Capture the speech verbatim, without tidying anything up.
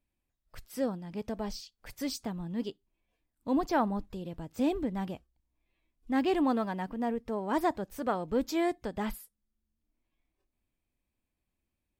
靴を投げ飛ばし、靴下も脱ぎ、おもちゃを持っていれば全部投げ、投げるものがなくなるとわざと唾をブチューっと出す。